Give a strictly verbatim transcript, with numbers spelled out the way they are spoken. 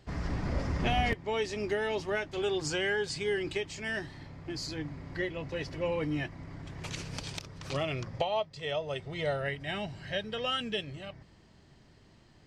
Alright, boys and girls, we're at the Little Zares here in Kitchener. This is a great little place to go when you running bobtail like we are right now, heading to London. Yep.